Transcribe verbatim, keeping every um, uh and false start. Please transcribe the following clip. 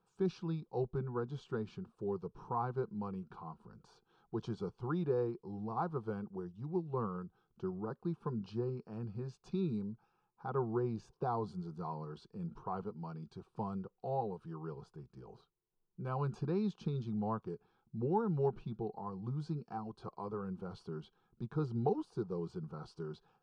officially open registration for the Private Money Conference, which is a three-day live event where you will learn directly from Jay and his team how to raise thousands of dollars in private money to fund all of your real estate deals. Now, in today's changing market, more and more people are losing out to other investors because most of those investors